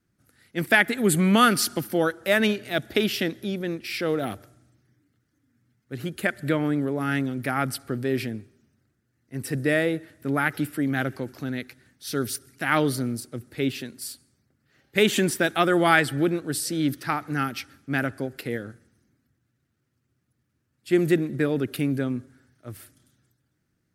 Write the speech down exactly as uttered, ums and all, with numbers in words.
In fact, it was months before any a patient even showed up. But he kept going, relying on God's provision. And today, the Lackey Free Medical Clinic serves thousands of patients. Patients that otherwise wouldn't receive top-notch medical care. Jim didn't build a kingdom of